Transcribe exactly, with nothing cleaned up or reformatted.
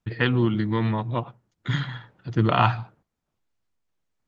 الحلو واللي جوه مع بعض هتبقى أحلى.